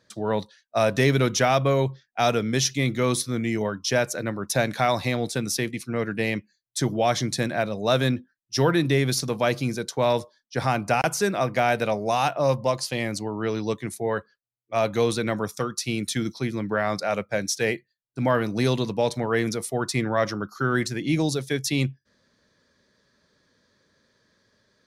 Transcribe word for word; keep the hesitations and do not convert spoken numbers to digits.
world. Uh, David Ojabo out of Michigan goes to the New York Jets at number ten. Kyle Hamilton, the safety from Notre Dame, to Washington at eleven. Jordan Davis to the Vikings at twelve. Jahan Dotson, a guy that a lot of Bucs fans were really looking for, uh, goes at number thirteen to the Cleveland Browns out of Penn State. DeMarvin Leal to the Baltimore Ravens at fourteen. Roger McCreary to the Eagles at fifteen.